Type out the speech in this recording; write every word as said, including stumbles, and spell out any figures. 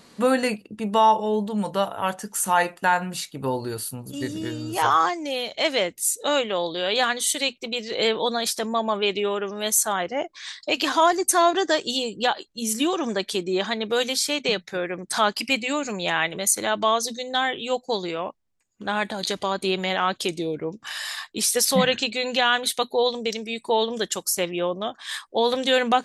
Böyle bir bağ oldu mu da artık sahiplenmiş gibi oluyorsunuz birbirinize. Yani evet öyle oluyor. Yani sürekli bir e, ona işte mama veriyorum vesaire. Peki hali tavrı da iyi. Ya izliyorum da kediyi. Hani böyle şey de yapıyorum. Takip ediyorum yani. Mesela bazı günler yok oluyor. Nerede acaba diye merak ediyorum. İşte sonraki gün gelmiş bak oğlum benim büyük oğlum da çok seviyor onu. Oğlum diyorum bak